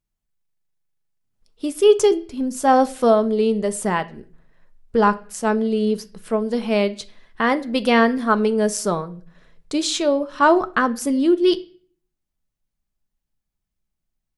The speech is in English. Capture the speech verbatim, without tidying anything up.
He seated himself firmly in the saddle, plucked some leaves from the hedge, and began humming a song to show how absolutely